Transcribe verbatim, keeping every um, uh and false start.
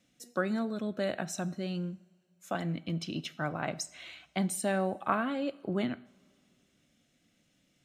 bring a little bit of something fun into each of our lives. And so I went